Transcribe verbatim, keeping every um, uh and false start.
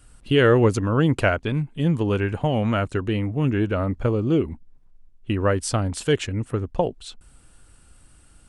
Here was a Marine captain, invalided home after being wounded on Peleliu. He writes science fiction for the pulps.